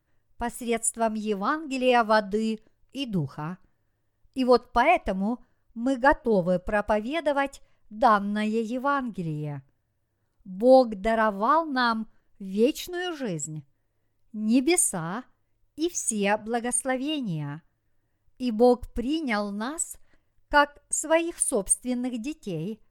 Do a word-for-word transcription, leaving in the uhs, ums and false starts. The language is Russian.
посредством Евангелия воды и духа. И вот поэтому мы готовы проповедовать данное Евангелие. Бог даровал нам вечную жизнь, небеса и все благословения. И Бог принял нас как своих собственных детей